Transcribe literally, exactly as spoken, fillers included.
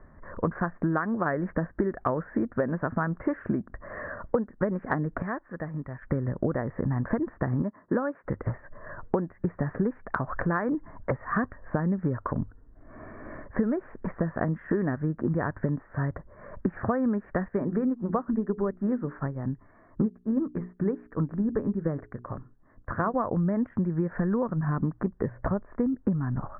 und fast langweilig das Bild aussieht, wenn es auf meinem Tisch liegt. Und wenn ich eine Kerze dahinter stelle oder es in ein Fenster hänge, leuchtet es. Und ist das Licht auch klein, es hat seine Wirkung. Für mich ist das ein schöner Weg in die Adventszeit. Ich freue mich, dass wir in wenigen Wochen die Geburt Jesu feiern. Mit ihm ist Licht und Liebe in die Welt gekommen. Trauer um Menschen, die wir verloren haben, gibt es trotzdem immer noch.